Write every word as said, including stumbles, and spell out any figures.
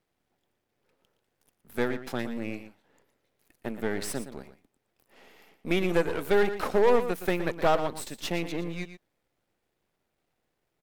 very plainly and very simply. Meaning that at the very core of the thing that God wants to change in you